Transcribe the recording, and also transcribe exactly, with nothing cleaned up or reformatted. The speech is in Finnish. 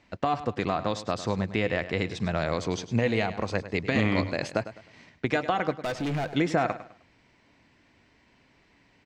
tahtotilaa nostaa Suomen tiede- ja kehitysmenojen osuus neljään prosenttiin B K T:stä, mikä tarkoittaisi lisää